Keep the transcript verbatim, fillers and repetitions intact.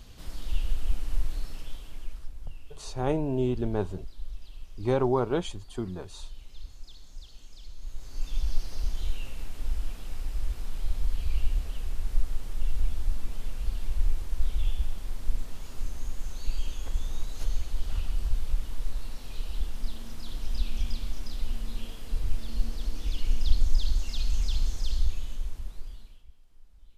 Tesɛin n yinelmaden, gar warrac d tullas.